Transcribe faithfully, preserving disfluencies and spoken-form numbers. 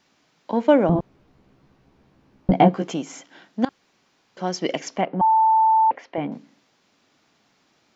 Overall, in equities, not because we expect more to expand.